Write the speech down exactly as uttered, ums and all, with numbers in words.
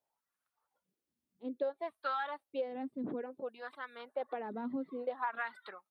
Entonces todas las piedras se fueron furiosamente para abajo sin dejar rastro.